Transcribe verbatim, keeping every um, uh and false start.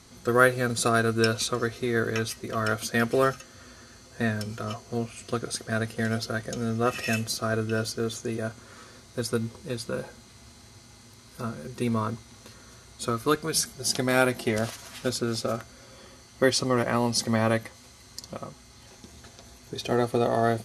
the right hand side of this over here is the R F sampler, and uh, we'll look at the schematic here in a second. And the left hand side of this is the uh, is the is the uh, D mod. So if you look at the schematic here, this is uh, very similar to Allen's schematic. Uh, we start off with our R F